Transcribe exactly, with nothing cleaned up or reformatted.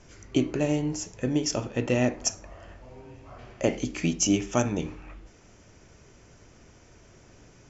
IT plans A mix of A debt and equity funding